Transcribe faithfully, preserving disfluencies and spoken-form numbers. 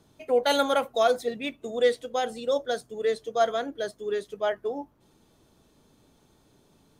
total number of calls will be two raised to power zero plus two raised to power one plus two raised to power two.